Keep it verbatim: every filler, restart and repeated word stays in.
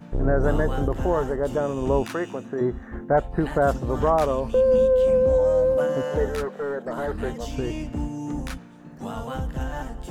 And as I mentioned before, as I got down in the low frequency, that's too fast a vibrato. It's bigger at the high frequency.